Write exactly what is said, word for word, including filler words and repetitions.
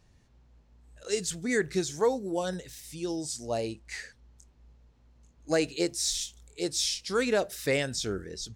it's weird because Rogue One feels like like it's it's straight up fan service,